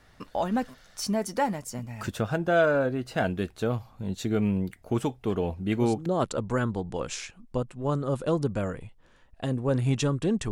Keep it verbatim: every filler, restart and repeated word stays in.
얼마 지나지도 않았잖아요. 그렇죠. 한 달이 채 안 됐죠. 지금 고속도로 미국 was not a bramble bush, but one of elderberry. And when he jumped into